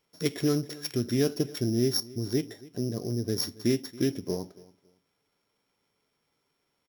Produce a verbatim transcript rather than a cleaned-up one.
Eklund studierte zunächst Musik an der Universität Göteborg.